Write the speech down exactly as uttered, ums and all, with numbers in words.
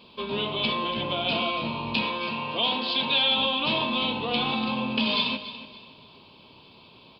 Don't sit down on the ground.